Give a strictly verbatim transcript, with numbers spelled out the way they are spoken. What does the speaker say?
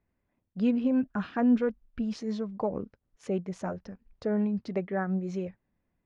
"Give him a hundred pieces of gold," said the Sultan, turning to the Grand Vizier.